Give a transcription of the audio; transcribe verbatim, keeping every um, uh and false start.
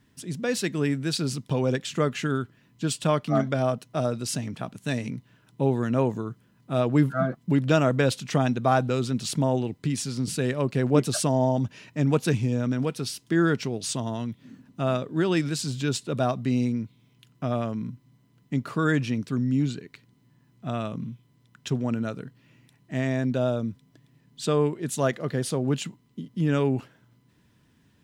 It's basically, this is a poetic structure, just talking right. about uh, the same type of thing over and over. Uh, we've right. we've done our best to try and divide those into small little pieces and say, okay, what's a psalm and what's a hymn and what's a spiritual song? Uh, really, this is just about being um, encouraging through music um, to one another. And um, so it's like, okay, so which, you know,